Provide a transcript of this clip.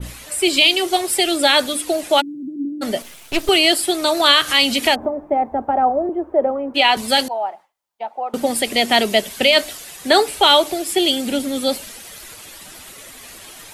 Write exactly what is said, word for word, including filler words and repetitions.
oxigênio vão ser usados conforme a demanda, e por isso não há a indicação certa para onde serão enviados agora. De acordo com o secretário Beto Preto, não faltam cilindros nos hospitais.